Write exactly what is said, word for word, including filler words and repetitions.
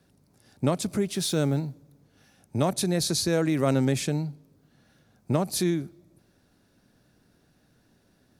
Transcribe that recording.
Not to preach a sermon, not to necessarily run a mission, not to